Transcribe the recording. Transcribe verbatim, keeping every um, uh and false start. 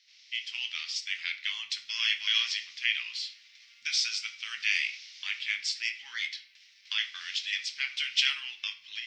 He told us they had gone to buy viazi potatoes. This is the third day. I can't sleep or eat. I urge the Inspector General of Police